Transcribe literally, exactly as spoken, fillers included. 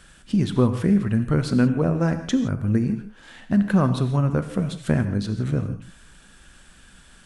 He is well favored in person and well liked too, I believe, and comes of one of the first families of the village.